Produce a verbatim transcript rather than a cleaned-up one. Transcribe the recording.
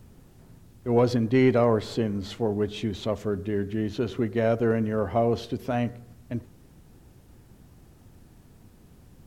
It was indeed our sins for which you suffered, dear Jesus. We gather in your house to thank